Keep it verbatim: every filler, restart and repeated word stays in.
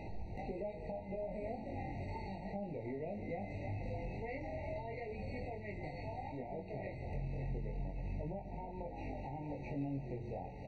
The right top door here? Tango, you red, yeah? Red? Oh yeah, we keep on red, yeah. Yeah, okay. And what, how much, how much a month is that?